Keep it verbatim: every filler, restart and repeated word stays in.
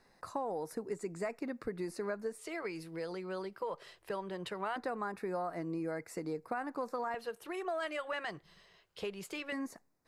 Coles, who is executive producer of the series. Really, really cool. Filmed in Toronto, Montreal, and New York City. It chronicles the lives of three millennial women. Katie Stevens,